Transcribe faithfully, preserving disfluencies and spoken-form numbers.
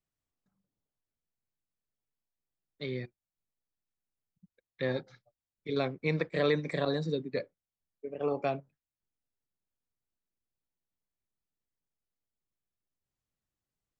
Iya, udah hilang integral integralnya sudah tidak diperlukan.